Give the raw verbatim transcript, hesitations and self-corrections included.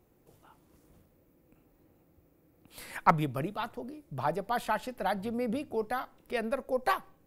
अब ये बड़ी बात होगी, भाजपा शासित राज्य में भी कोटा के अंदर कोटा।